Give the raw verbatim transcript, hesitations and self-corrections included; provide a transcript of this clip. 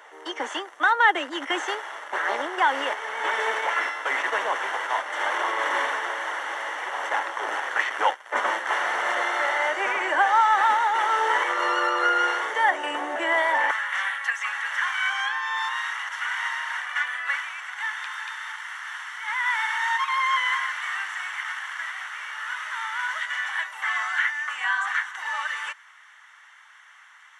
一颗星，妈妈的一颗星。达英药业。本时段药品广告请按照指导下购买和使用。